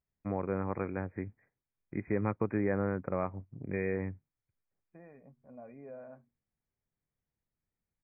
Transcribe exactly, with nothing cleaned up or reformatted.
como órdenes horribles así. Y si es más cotidiano en el trabajo. Eh, Sí, en la vida.